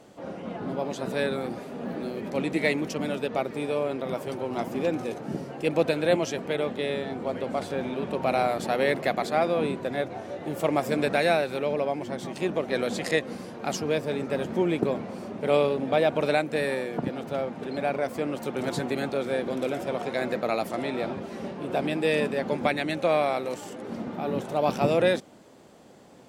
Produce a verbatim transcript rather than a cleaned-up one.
No vamos a hacer política y mucho menos de partido en relación con un accidente. Tiempo tendremos y espero que en cuanto pase el luto para saber qué ha pasado y tener información detallada, desde luego lo vamos a exigir porque lo exige a su vez el interés público, pero vaya por delante que nuestra primera reacción, nuestro primer sentimiento es de condolencia lógicamente para la familia, ¿no? Y también de, de acompañamiento a los, a los trabajadores.